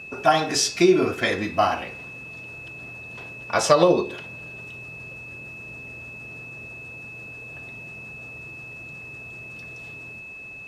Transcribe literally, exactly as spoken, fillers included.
Thanksgiving for everybody. A salute.